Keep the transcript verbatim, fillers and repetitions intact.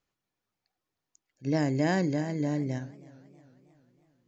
Ля-ля-ля-ля-ля.